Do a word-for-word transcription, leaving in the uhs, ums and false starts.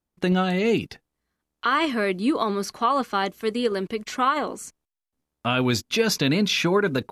Thing I ate. I heard you almost qualified for the Olympic trials. I was just an inch short of the